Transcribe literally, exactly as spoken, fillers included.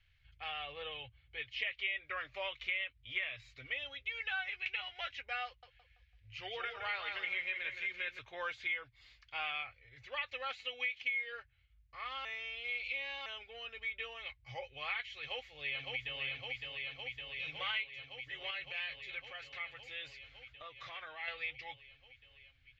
A uh, little bit of check-in during fall camp. Yes, the man we do not even know much about, Jordan, Jordan Riley. You're going to hear him in a few minutes, of course, here. Uh, throughout the rest of the week here, I am going to be doing, well, actually, hopefully, I'm going to be doing, hopefully, I'm going to be doing, you might rewind back to the press conferences of Connor Riley and Joel